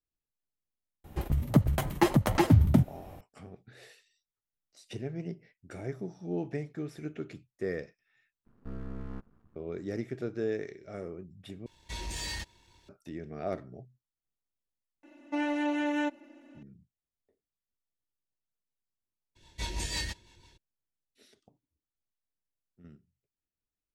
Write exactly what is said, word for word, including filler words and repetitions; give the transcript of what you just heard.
ああ、かちなみに外国語を勉強するときって、やり方で、あの、自分っていうのはあるの？うん。うん。